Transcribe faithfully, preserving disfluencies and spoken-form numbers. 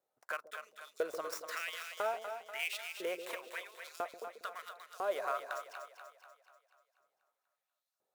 कर्तुं संस्थायाः देशलेख्योपयोगः उत्तमः यः